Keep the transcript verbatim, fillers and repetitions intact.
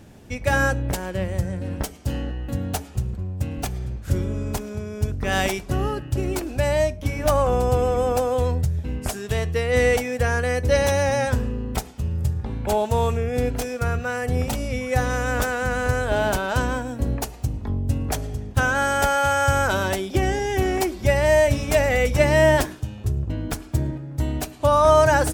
生き方で深いときめきをすべて委ねて赴くままにやあイェイイェイイェイイェイほら